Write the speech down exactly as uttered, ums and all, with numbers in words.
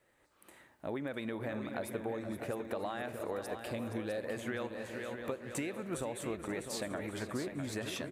Uh, we maybe know him as the boy who killed Goliath or as the king who led Israel, but David was also a great singer. He was a great musician.